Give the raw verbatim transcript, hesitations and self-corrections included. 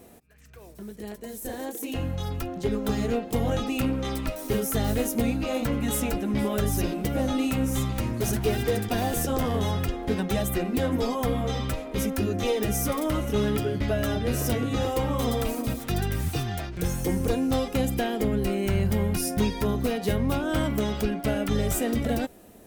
No me trates así, yo me muero por ti. Tú lo sabes muy bien que sin tu amor soy infeliz. No sé qué te pasó, tú cambiaste mi amor. Y si tú tienes otro, el culpable soy yo. Comprendo que he estado lejos, muy poco he llamado, culpable es el trato.